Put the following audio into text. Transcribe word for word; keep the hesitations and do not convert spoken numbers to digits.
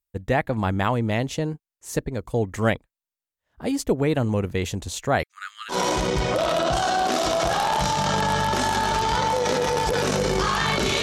the deck of my Maui mansion, sipping a cold drink. I used to wait on motivation to strike when I wanted to...